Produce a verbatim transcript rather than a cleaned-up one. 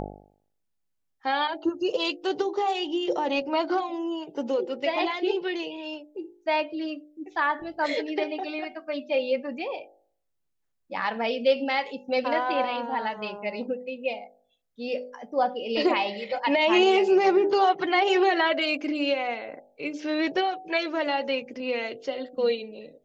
हाँ, क्योंकि एक तो तू खाएगी और एक मैं खाऊंगी, तो दो तो तेरे को एग्जैक्टली, लानी पड़ेगी। एग्जैक्टली। साथ में कंपनी देने के लिए भी तो कोई चाहिए तुझे। यार भाई देख, मैं इसमें भी ना तेरा ही भला देख रही हाँ। हूँ, ठीक है, कि तू अकेले खाएगी तो अच्छा नहीं नहीं, लगेगा इसमें भी तो तुझे। अपना ही भला देख रही है। इसमें भी तो अपना ही भला देख रही है। चल कोई नहीं।